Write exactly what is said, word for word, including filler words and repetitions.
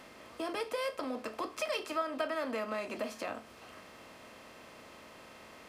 やめてと思って、こっちが一番ダメなんだよ眉毛出しちゃう。